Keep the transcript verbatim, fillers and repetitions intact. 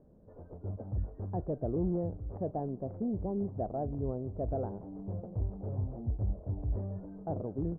A Catalunya, setanta-cinc anys de ràdio en català. A Rubí,